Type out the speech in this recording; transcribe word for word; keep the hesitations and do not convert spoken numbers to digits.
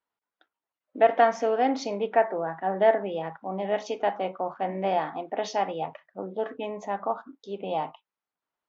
Bertan zeuden sindikatuak, alderdiak, unibertsitateko jendea, enpresariak, kulturgintzako kideak.